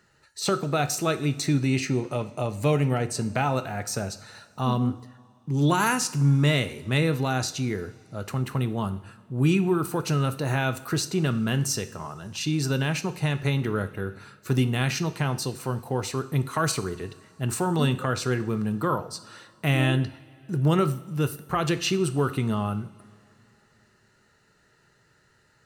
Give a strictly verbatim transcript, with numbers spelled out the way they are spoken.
circle back slightly to the issue of, of voting rights and ballot access. Um, last May, May of last year, uh, twenty twenty-one, we were fortunate enough to have Christina Mencik on, and she's the National Campaign Director for the National Council for Incarcer- Incarcerated and Formerly Incarcerated Women and Girls. And one of the projects she was working on